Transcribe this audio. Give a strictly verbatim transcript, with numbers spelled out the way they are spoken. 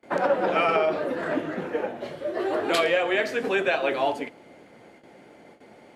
Uh, no, yeah, we actually played that like all together.